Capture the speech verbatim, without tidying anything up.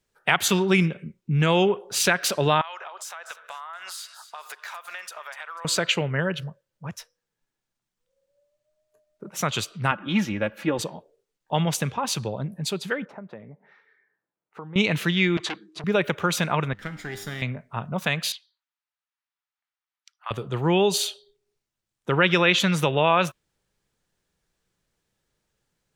Absolutely no sex allowed outside the bonds of the covenant of a heterosexual marriage. What? That's not just not easy. That feels almost impossible. And, and so it's very tempting for me and for you to, to be like the person out in the country saying, uh, no thanks. Uh, the, the rules, the regulations, the laws,